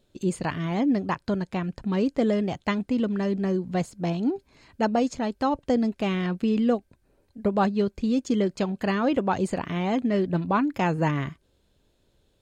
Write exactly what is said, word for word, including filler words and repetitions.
អ៊ីស្រាអែលនឹងដាក់ទណ្ឌកម្មថ្មីទៅលើអ្នកតាំងទីលំនៅនៅ West Bank ដើម្បីឆ្លើយតបទៅនឹងការវាយលុករបស់យោធាជាលើកចុងក្រោយរបស់អ៊ីស្រាអែលនៅតំបន់កាហ្សា